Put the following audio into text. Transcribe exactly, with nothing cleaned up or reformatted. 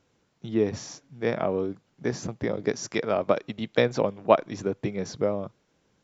yes then I will that's something I will get scared lah but it depends on what is the thing as well ah